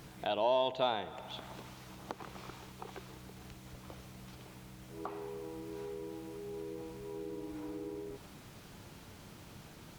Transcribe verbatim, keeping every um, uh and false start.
at all times.